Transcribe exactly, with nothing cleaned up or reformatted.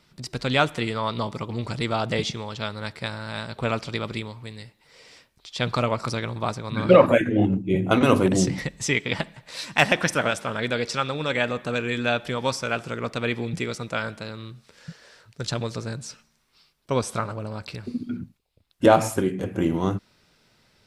Rispetto agli altri no, no, però comunque arriva decimo, cioè non è che quell'altro arriva primo, quindi c'è ancora qualcosa che non va secondo me. Però fai punti, almeno fai Eh, sì, punti. sì, eh, questa è la cosa strana, vedo che ce n'hanno uno che lotta per il primo posto e l'altro che lotta per i punti costantemente, non, non c'ha molto senso. Proprio strana quella macchina. Piastri è primo, eh.